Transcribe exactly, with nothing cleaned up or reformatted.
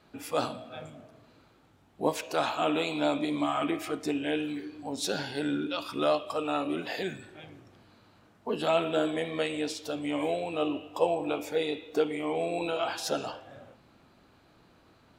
الفهم. وافتح علينا بمعرفة العلم وسهل أخلاقنا بالحلم، واجعلنا ممن يستمعون القول فيتبعون أحسنه.